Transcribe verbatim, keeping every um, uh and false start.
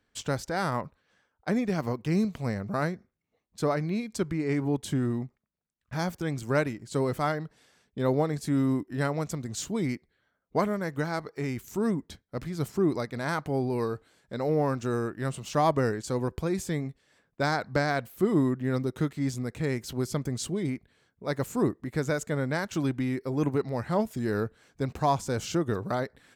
stressed out, I need to have a game plan, right? So I need to be able to have things ready. So if I'm, you know, wanting to, you know, I want something sweet, why don't I grab a fruit, a piece of fruit like an apple or an orange or, you know, some strawberries. So replacing that bad food, you know, the cookies and the cakes with something sweet like a fruit, because that's going to naturally be a little bit more healthier than processed sugar, right?